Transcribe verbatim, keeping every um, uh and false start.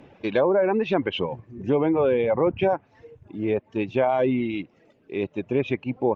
La obra grande ya empezó. Yo vengo de Rocha y este, ya hay este, tres equipos